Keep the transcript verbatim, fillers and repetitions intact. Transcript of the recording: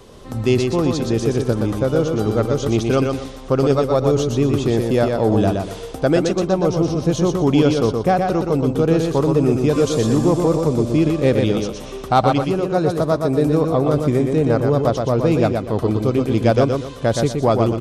Despois de ser estabilizados no lugar do sinistro, foron evacuados de urxencia ao Oula. Tamén che contamos un suceso curioso. Catro condutores foron denunciados en Lugo por conducir ebrios. A policía local estaba atendendo a un accidente na rúa Pascual Veiga. O condutor implicado case cuadruplicou